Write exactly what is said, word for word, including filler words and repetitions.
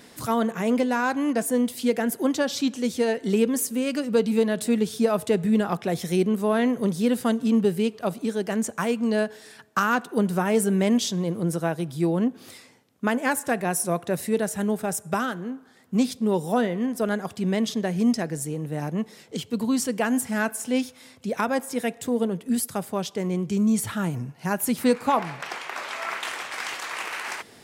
Frauen eingeladen. Das sind vier ganz unterschiedliche Lebenswege, über die wir natürlich hier auf der Bühne auch gleich reden wollen. Und jede von ihnen bewegt auf ihre ganz eigene Art und Weise Menschen in unserer Region. Mein erster Gast sorgt dafür, dass Hannovers Bahn nicht nur Rollen, sondern auch die Menschen dahinter gesehen werden. Ich begrüße ganz herzlich die Arbeitsdirektorin und Östra-Vorständin Denise Hein. Herzlich willkommen.